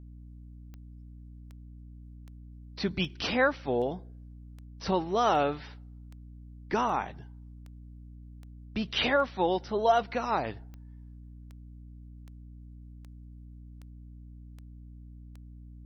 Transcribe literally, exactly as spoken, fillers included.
to be careful to love God. Be careful to love God.